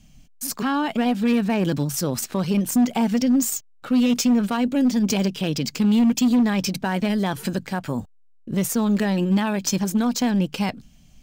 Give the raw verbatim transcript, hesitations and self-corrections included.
Scour every available source for hints and evidence, creating a vibrant and dedicated community united by their love for the couple. This ongoing narrative has not only kept